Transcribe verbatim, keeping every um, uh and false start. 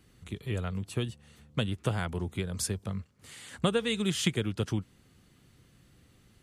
jelen, úgyhogy megy itt a háború, kérem szépen. Na de végül is sikerült a csúcs